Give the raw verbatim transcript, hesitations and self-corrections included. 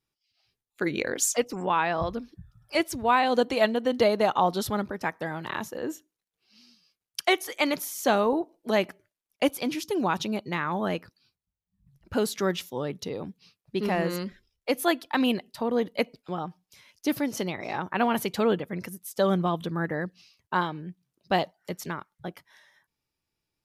for years. It's wild. It's wild. At the end of the day, they all just want to protect their own asses. It's and it's so like it's interesting watching it now, like post George Floyd too, because mm-hmm. it's like I mean totally it well different scenario. I don't want to say totally different because it still involved a murder, um, but it's not like